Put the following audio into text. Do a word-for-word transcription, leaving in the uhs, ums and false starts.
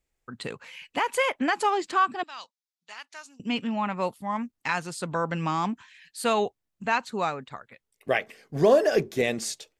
to. That's it. And that's all he's talking about. That doesn't make me want to vote for him as a suburban mom. So that's who I would target. Right. Run against